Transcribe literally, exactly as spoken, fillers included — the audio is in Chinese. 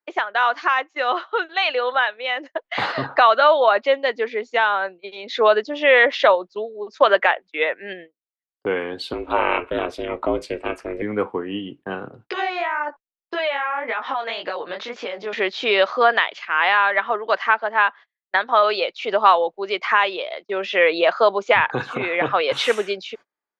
没想到他就泪流满面的，搞得我真的就是像您说的，就是手足无措的感觉。嗯，对，生怕不小心又勾起他曾经的回忆。嗯，对呀。对呀、啊，然后那个我们之前就是去喝奶茶呀，然后如果她和她男朋友也去的话，我估计她也就是也喝不下去，然后也吃不进去。